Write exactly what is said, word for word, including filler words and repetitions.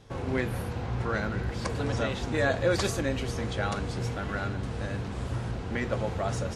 with parameters. Limitations. So, yeah, it was just an interesting challenge this time around, and, and made the whole process